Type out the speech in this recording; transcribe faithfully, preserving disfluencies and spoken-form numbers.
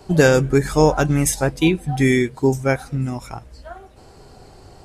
Le bureau administratif du gouvernorat.